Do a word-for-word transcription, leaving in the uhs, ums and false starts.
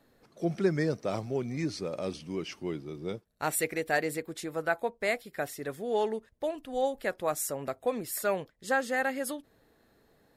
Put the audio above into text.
complementa, harmoniza as duas coisas, né? A secretária executiva da Copec, Cacira Vuolo, pontuou que a atuação da comissão já gera resultados.